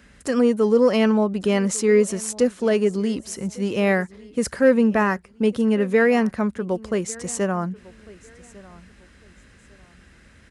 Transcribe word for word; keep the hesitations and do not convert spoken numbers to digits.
Instantly, the little animal began a series of stiff-legged leaps into the air, his curving back making it a very uncomfortable place to sit on.